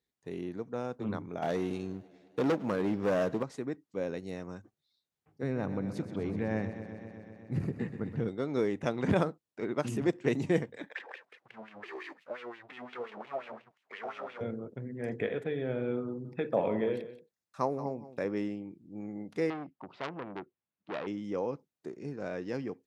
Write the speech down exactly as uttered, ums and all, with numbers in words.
Thì lúc đó tui nằm Ừm. lại tới lúc mà đi về tui bắt xe buýt về lại nhà mà. Có nghĩa là mình xuất viện ra, bình thường có người thân tới đón, tui bắt xe Ừm. buýt về nhà. Ờ, nghe kể thấy, ơ, thấy tội ghê. Hông, hông, tại vì, ừm, cái cuộc sống mình được dạy dỗ t ý là giáo dục